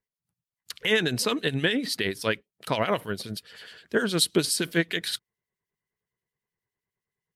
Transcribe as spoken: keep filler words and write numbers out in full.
And in some, in many states, like Colorado, for instance, there's a specific ex-